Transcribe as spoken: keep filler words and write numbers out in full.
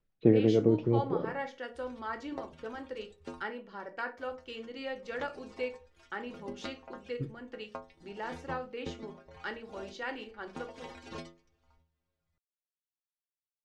ठीक आहे, ठीक आहे. दोन-तीन देशमुख हो मिनिट. महाराष्ट्राचो माजी मुख्यमंत्री आणि भारतातलो केंद्रीय जड उद्देग आणि भौशीक उद्देग मंत्री विलासराव देशमुख आणि वैशाली हांचो पूत.